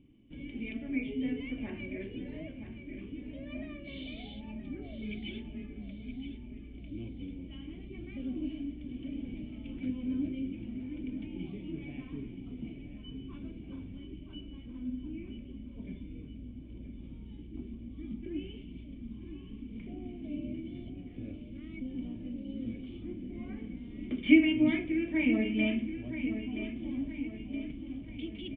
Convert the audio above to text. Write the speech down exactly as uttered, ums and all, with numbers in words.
The information desk for passengers. Two report through priority lane.